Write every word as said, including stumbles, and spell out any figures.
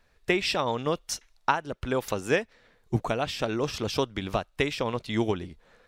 תשע העונות עד לפלייאוף הזה, הוא קלה שלוש שלשות בלבד, תשע עונות יורוליג.